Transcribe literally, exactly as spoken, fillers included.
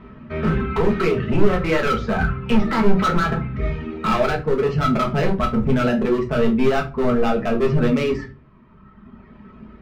Cope Ría de Arosa. Estar informado. Ahora Cobre San Rafael patrocina la entrevista del día con la alcaldesa de Meis,